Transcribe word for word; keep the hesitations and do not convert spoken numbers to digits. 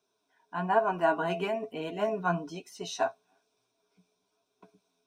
Anna van der Breggen et Ellen van Dijk s'échappent.